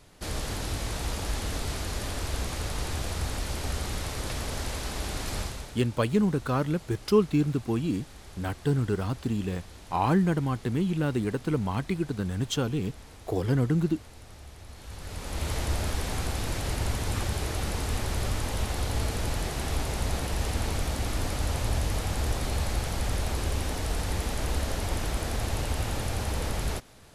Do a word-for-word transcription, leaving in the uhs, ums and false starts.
என் பையனோட கார்ல பெட்ரோல் தீர்ந்து போயி நட்ட நடு ராத்திரியில ஆள் நடமாட்டமே இல்லாத இடத்துல மாட்டிக்கிட்டத நினைச்சாலே கொலை நடுங்குது.